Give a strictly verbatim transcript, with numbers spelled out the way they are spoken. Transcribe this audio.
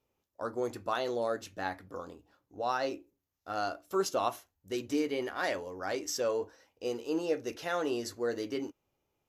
are going to, by and large, back Bernie. Why? Uh, first off, they did in Iowa, right? So in any of the counties where they didn't